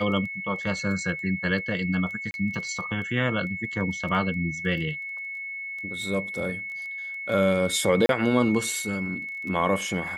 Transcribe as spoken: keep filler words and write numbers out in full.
دولة ممكن تقعد فيها سنة سنتين ثلاثة، إنما فكرة إن أنت تستقر فيها لا، دي فكرة مستبعدة بالنسبة لي يعني. بالظبط، ايوه. آه السعودية عموما، بص، آم، معرفش، ما